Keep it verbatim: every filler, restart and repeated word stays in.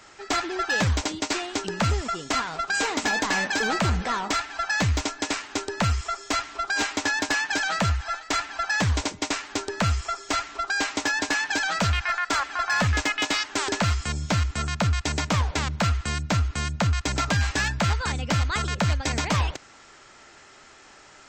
w 点 d j 娱乐点 com 下载版无广告。